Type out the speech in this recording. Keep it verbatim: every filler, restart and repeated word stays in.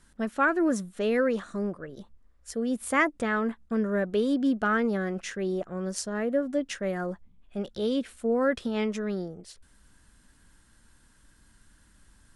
My father was very hungry, so he sat down under a baby banyan tree on the side of the trail and ate four tangerines.